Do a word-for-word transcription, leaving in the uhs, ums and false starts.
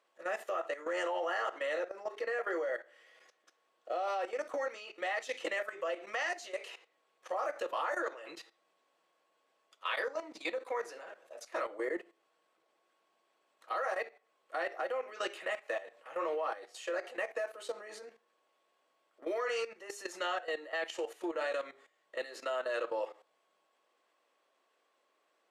And I thought they ran all out, man. I've been looking everywhere. Uh, unicorn meat, magic in every bite. Magic, product of Ireland. Ireland? Unicorns in Ireland? That's kind of weird. Alright. I, I don't really connect that. I don't know why. Should I connect that for some reason? Warning, this is not an actual food item and is non-edible.